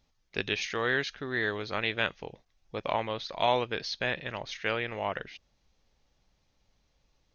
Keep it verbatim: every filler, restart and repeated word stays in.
The destroyer's career was uneventful, with almost all of it spent in Australian waters.